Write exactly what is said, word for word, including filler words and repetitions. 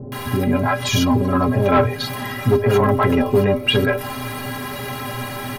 guionats són cronometrades, de forma que el temps perd.